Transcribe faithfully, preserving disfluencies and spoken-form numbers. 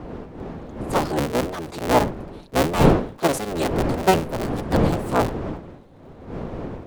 Sau hơn bốn năm thành lập, đến nay Hội Doanh nghiệp Thương binh và Người khuyết tật Hải Phòng